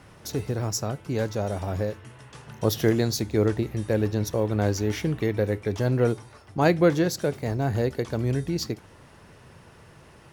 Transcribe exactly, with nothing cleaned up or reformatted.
से हिरासा किया जा रहा है। ऑस्ट्रेलियन सिक्योरिटी इंटेलिजेंस ऑर्गेनाइजेशन के डायरेक्टर जनरल माइक बर्जेस का कहना है कि कम्युनिटीज़ के